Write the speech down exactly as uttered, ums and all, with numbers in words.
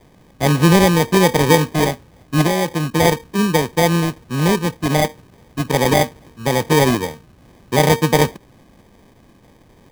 en genera amb la seva presència idea que omplert un dels somnis més estimats i treballats de la seva vida, la recuperació